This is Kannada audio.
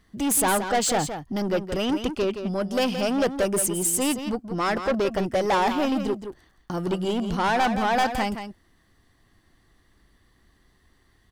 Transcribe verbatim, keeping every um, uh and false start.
ದಿ ಸಾವ್ಕಾಶ ನಂಗೆ ಟ್ರೈನ್ ಟಿಕೆಟ್ ಮೊದ್ಲೇ ಹೆಂಗ್ ತೆಗಿಸಿ ಸೀಟ್ ಬುಕ್ ಮಾಡ್ಕೋಬೇಕಂತೆಲ್ಲ ಹೇಳಿದ್ರು. ಅವ್ರಿಗೆ ಭಾಳ ಭಾಳ ಥ್ಯಾಂಕ್.